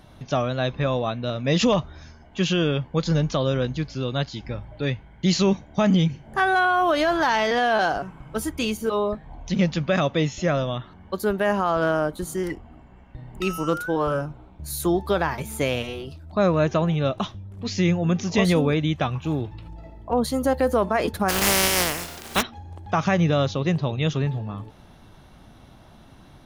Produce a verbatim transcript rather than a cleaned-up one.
找人来陪我玩的，没错，就是我只能找的人就只有那几个。对，迪叔，欢迎。Hello， 我又来了，我是迪叔。今天准备好被吓了吗？我准备好了，就是衣服都脱了。苏格莱谁？快，我来找你了啊！不行，我们之间有围篱挡住。哦，现在该怎么办？一团啊！打开你的手电筒，你有手电筒吗？